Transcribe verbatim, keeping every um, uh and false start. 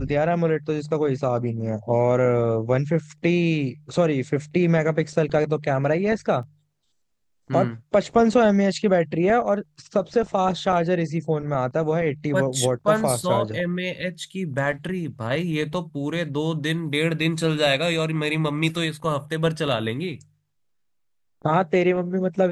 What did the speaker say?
यार एमोलेड तो जिसका कोई हिसाब ही नहीं है। और one fifty, sorry fifty megapixel का तो कैमरा ही है इसका। और हम्म। पचपन सौ एम ए एच की बैटरी है, और सबसे फास्ट चार्जर इसी फोन में आता है, वो है एट्टी वॉट का पचपन फास्ट सौ चार्जर। एम ए एच की बैटरी भाई, ये तो पूरे दो दिन डेढ़ दिन चल जाएगा। और मेरी मम्मी तो इसको हफ्ते भर चला लेंगी। हाँ तेरी मम्मी मतलब